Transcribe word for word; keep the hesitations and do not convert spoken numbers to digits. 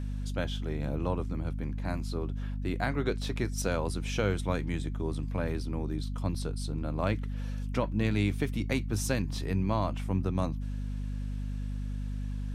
especially. A lot of them have been cancelled. The aggregate ticket sales of shows like musicals and plays and all these concerts and the like dropped nearly fifty-eight percent in March from the month